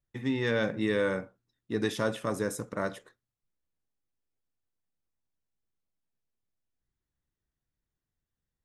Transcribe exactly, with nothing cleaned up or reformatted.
ia, ia, ia deixar de fazer essa prática.